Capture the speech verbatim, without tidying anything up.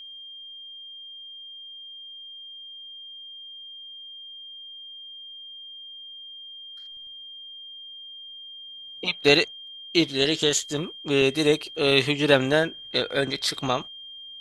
İpleri ipleri kestim. Ee, direkt e, hücremden e, önce çıkmam.